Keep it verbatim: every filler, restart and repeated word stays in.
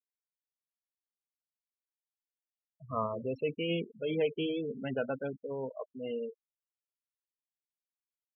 हाँ, जैसे कि वही है कि मैं ज़्यादातर तो अपने